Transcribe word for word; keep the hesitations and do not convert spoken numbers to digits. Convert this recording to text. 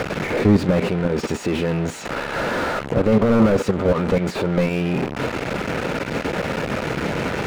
who's making those decisions. I think one of the most important things for me